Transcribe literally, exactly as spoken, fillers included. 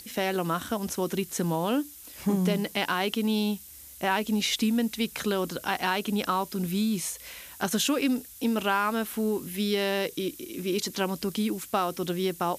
Fehler machen, und zwar dreizehn Mal. Hm. Und dann eine eigene, eine eigene Stimme entwickeln oder eine eigene Art und Weise. Also schon im, im Rahmen von, wie, wie ist die Dramaturgie aufgebaut oder wie baut